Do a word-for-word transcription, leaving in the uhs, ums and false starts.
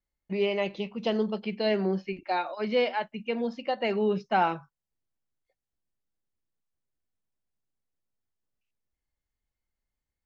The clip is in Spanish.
Bien, aquí escuchando un poquito de música. Oye, ¿a ti qué música te gusta?